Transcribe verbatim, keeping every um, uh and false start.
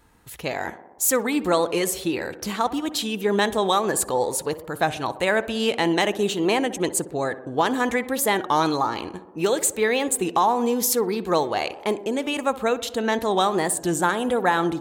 care. Cerebral is here to help you achieve your mental wellness goals with professional therapy and medication management support one hundred percent online. You'll experience the all-new Cerebral Way, an innovative approach to mental wellness designed around